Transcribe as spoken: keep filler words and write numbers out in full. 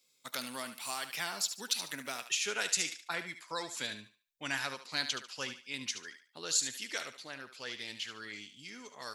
On the Run podcast, we're talking about, should I take ibuprofen when I have a plantar plate injury? Now listen, if you got a plantar plate injury, you are